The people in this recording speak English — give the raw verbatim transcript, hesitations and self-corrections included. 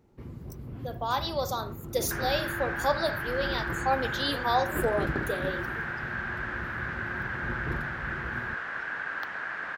The body was on display for public viewing at Carnegie Hall for a day.